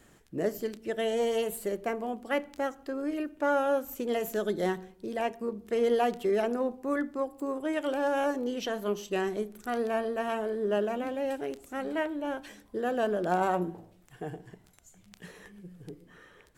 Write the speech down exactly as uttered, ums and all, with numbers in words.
Monsieur le curé, c'est un bon prêtre partout où il passe, il ne laisse rien. Il a coupé la queue à nos poules pour couvrir la niche à son chien. Et tralala, la la la la, et tralala, la la la la.